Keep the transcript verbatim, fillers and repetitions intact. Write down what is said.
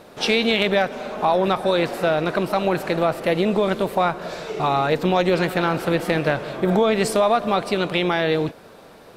Обучение ребят, он находится на Комсомольской, двадцать один, город Уфа. Это молодежный финансовый центр. И в городе Салават мы активно принимали участие.